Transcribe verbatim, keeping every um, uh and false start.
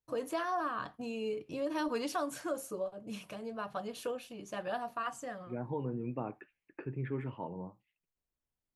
回家啦，你因为他要回去上厕所，你赶紧把房间收拾一下，别让他发现了。然后呢，你们把客客厅收拾好了吗？